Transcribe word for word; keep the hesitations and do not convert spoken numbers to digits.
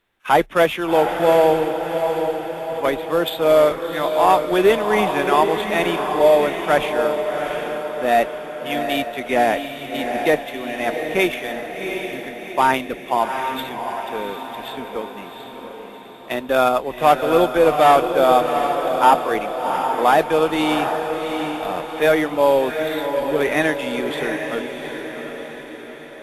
high pressure, low flow, vice versa, you know, all, within reason, almost any flow and pressure that you need to get, you need to get to in an application, you can find the pump to suit, to, to suit those needs. And uh, we'll talk a little bit about um, operating point. Reliability, uh, failure modes, and really energy use are, are